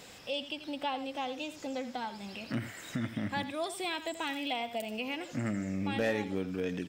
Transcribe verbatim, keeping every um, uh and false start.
एक एक निकाल निकाल के इसके अंदर डाल देंगे। हर रोज से यहाँ पे पानी लाया करेंगे, है ना? Very good very good.